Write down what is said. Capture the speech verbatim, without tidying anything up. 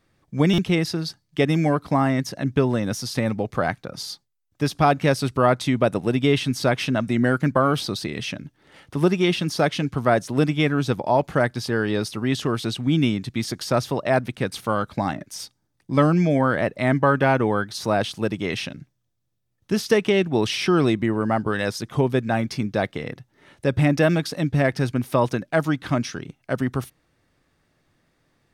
Winning cases, getting more clients, and building a sustainable practice. This podcast is brought to you by the litigation section of the American Bar Association. The litigation section provides litigators of all practice areas the resources we need to be successful advocates for our clients. Learn more at ambar.org slash litigation. This decade will surely be remembered as the covid nineteen decade. The pandemic's impact has been felt in every country, every profession.